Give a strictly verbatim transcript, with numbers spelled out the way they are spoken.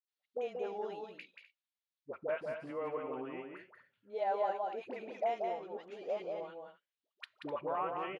in the week. The best duo in the league? Yeah, like, it could be anyone, literally anyone. LeBron